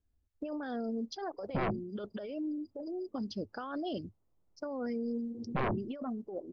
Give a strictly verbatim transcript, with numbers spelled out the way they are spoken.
Nhưng mà chắc là có thể Ờ, đợt đấy em cũng còn trẻ con ấy, xong rồi kiểu ờ, mình yêu bằng tuổi